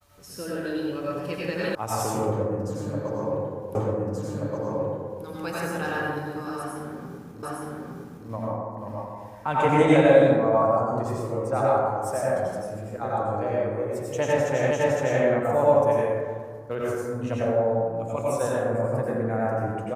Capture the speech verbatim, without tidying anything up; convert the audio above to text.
Solo la lingua, perché per me assolutamente sono d'accordo, sono d'accordo. Non puoi separare le cose. No, no, no. Anche lì la lingua ha contestualizzato, significato, c'è, c'è, c'è una forte, diciamo, una forza determinante